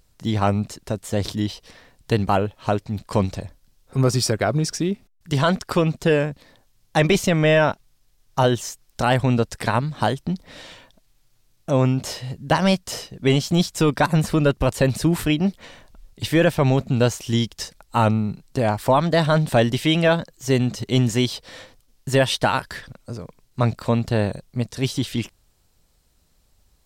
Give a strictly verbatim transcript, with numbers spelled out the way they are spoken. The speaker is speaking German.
die Hand tatsächlich den Ball halten konnte. Und was war das Ergebnis gewesen? Die Hand konnte ein bisschen mehr als dreihundert Gramm halten. Und damit bin ich nicht so ganz hundert Prozent zufrieden. Ich würde vermuten, das liegt an der Form der Hand, weil die Finger sind in sich sehr stark. Also man konnte mit richtig viel